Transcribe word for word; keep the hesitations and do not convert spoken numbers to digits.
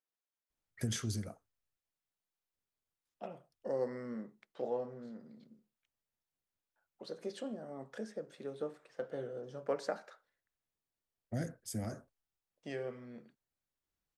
Telle chose est là. Alors, euh, pour, euh, pour cette question, il y a un très célèbre philosophe qui s'appelle euh, Jean-Paul Sartre, Ouais, c'est vrai. qui, euh,